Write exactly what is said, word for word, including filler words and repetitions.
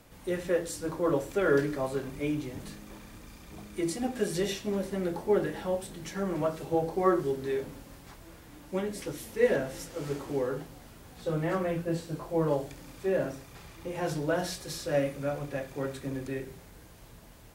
if it's the chordal third, he calls it an agent, it's in a position within the chord that helps determine what the whole chord will do. When it's the fifth of the chord, so now make this the chordal fifth, it has less to say about what that chord's going to do.